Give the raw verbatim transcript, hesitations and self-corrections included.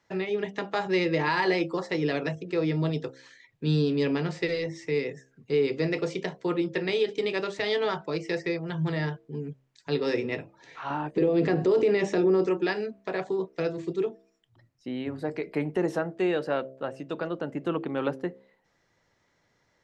Hay unas estampas de, de alas y cosas, y la verdad es que quedó bien bonito. Mi, mi hermano se, se eh, vende cositas por internet y él tiene catorce años nomás, pues ahí se hace unas monedas, un- algo de dinero. Ah, qué Pero me bueno. encantó, ¿tienes algún otro plan para, fu- para tu futuro? Sí, o sea, qué, qué interesante, o sea, así tocando tantito lo que me hablaste.